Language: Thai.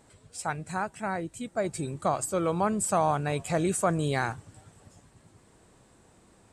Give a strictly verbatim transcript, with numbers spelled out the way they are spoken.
ฉันท้าใครที่ไปถึงเกาะโซโลมอนซอในแคลิฟอร์เนีย